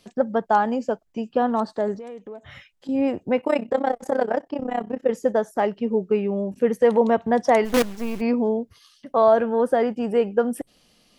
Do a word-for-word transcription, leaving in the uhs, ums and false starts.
मतलब बता नहीं सकती क्या नॉस्टैल्जिया हिट हुआ है कि मेरे को एकदम ऐसा लगा कि मैं अभी फिर से दस साल की हो गई हूँ, फिर से वो मैं अपना चाइल्डहुड जी रही हूँ। और वो सारी चीजें एकदम से